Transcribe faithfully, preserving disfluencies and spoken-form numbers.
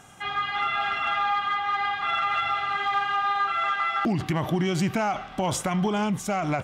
Ultima curiosità, post ambulanza, la